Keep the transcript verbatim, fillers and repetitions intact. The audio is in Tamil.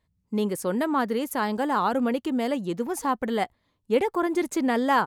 நீங்க சொன்ன மாதிரி சாயங்காலம் ஆறு மணிக்கு மேல எதுவும் சாப்பிடல, எடை குறைஞ்சிருச்சு நல்லா.